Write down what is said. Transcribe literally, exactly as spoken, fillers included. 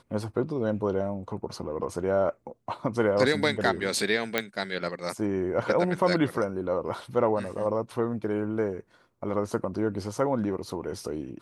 En ese aspecto también podrían incorporarse, la verdad. Sería, sería Sería un bastante buen cambio, increíble. sería un buen cambio, la verdad. Sí, ajá, un Completamente de family acuerdo. friendly, la verdad. Pero bueno, la Ujú. verdad fue increíble hablar de esto contigo. Quizás haga un libro sobre esto y